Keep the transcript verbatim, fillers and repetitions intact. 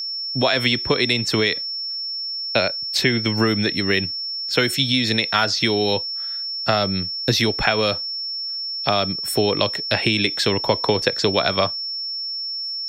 whatever you're putting into it uh, to the room that you're in. So if you're using it as your um, as your power um, for like a Helix or a Quad Cortex or whatever,